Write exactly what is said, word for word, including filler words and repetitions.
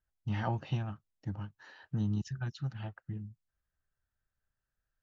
你还 OK 了，对吧？你你这个做的还可以。